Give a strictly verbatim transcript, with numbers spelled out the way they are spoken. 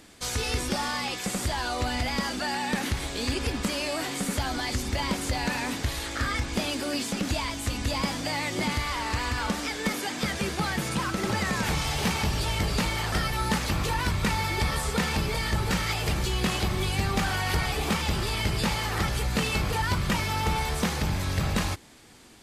She's like, so whatever, you could do so much better. I think we should get together now, and that's what everyone's talking about. Hey, hey, you, you, I don't like your girlfriend. No way, no way, I think you need a new one. Hey, hey, you, you, I could be your girlfriend.